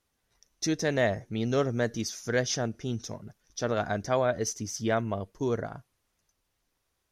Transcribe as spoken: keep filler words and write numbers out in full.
Tute ne; mi nur metis freŝan pinton, ĉar la antaŭa estis jam malpura.